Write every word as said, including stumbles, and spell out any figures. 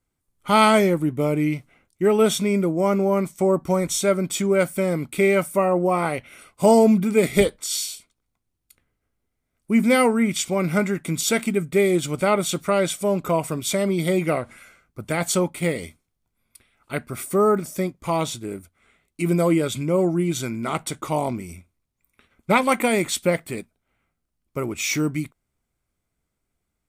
Hi, everybody. You're listening to one oh four point seven two F M, K F R Y, home to the hits. We've now reached one hundred consecutive days without a surprise phone call from Sammy Hagar, but that's okay. I prefer to think positive, even though he has no reason not to call me. Not like I expect it, but it would sure be